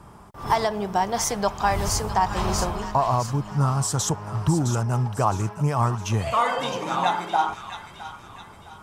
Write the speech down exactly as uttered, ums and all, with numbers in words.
Alam niyo ba na si Doc Carlos yung tatay ni Zoe? Aabot na sa sukdulan ng galit ni R J. Starting na kita.